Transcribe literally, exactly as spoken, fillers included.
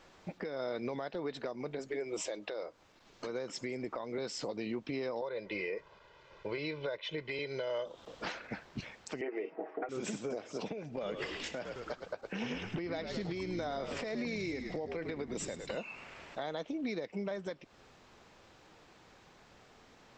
Uh, no matter which government has been in the center, whether it's been the Congress or the U P A or N D A, we've actually been, uh, forgive me, this is the homework. We've actually been uh, fairly cooperative with the center. And I think we recognize that